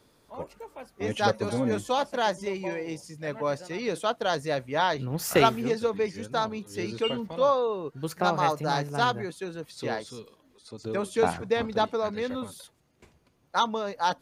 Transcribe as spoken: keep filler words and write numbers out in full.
Onde que eu faço? Exato, eu, eu só atrasei esses negócios aí, eu só atrasei a viagem não sei, pra me resolver justamente isso aí, que eu não tô buscar na maldade, sabe, os seus oficiais. Então, se os senhores puderem me dar pelo menos amanhã.